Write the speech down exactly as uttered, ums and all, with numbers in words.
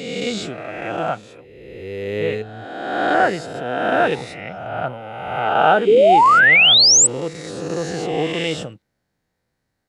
アールピーエー ね、あの、ロボティクスプロセスオートメーション